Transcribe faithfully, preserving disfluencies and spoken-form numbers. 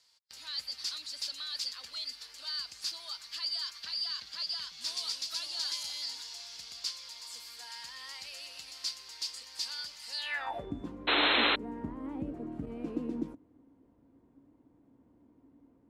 I'm just amazing. I win, thrive, soar, higher, higher, higher, more fire. To fight, to conquer.